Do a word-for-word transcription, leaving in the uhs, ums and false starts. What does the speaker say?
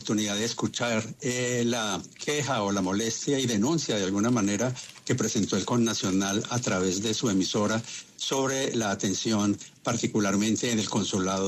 oportunidad de escuchar eh, la queja o la molestia y denuncia de alguna manera que presentó el connacional a través de su emisora sobre la atención particularmente en el consulado